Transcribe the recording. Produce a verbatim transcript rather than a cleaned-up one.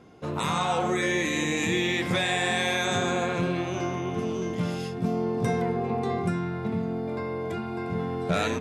I'll revenge. And